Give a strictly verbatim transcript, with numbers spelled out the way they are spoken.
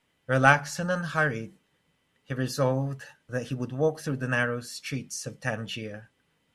Relaxed and unhurried, he resolved that he would walk through the narrow streets of Tangier.